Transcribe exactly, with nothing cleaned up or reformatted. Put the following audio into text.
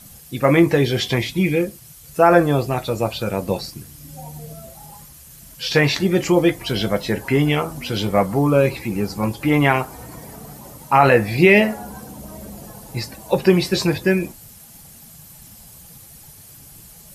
I pamiętaj, że szczęśliwy wcale nie oznacza zawsze radosny. Szczęśliwy człowiek przeżywa cierpienia, przeżywa bóle, chwile zwątpienia, ale wie, jest optymistyczny w tym,